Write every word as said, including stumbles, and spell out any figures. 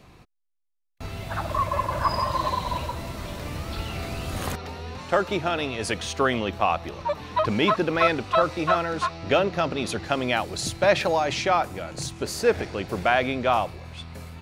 Turkey hunting is extremely popular. To meet the demand of turkey hunters, gun companies are coming out with specialized shotguns specifically for bagging gobblers.